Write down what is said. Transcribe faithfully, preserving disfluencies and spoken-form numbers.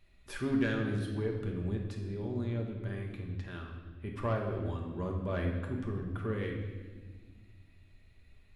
threw down his whip and went to the only other bank in town, a private one run by Cooper and Craig.